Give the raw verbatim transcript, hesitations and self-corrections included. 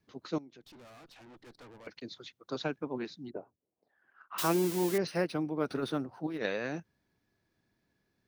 북송 조치가 잘못됐다고 밝힌 소식부터 살펴보겠습니다. 한국의 새 정부가 들어선 후에